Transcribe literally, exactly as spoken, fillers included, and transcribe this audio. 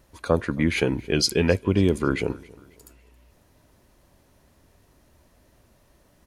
contribution is inequity aversion.